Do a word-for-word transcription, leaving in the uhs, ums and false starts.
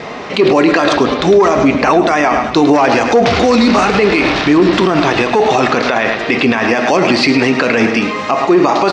के बॉडीगार्ड्स को थोड़ा भी डाउट आया तो वो आलिया को गोली मार देंगे। मेहुल तुरंत आलिया को कॉल करता है, लेकिन आलिया कॉल रिसीव नहीं कर रही थी। अब कोई वापस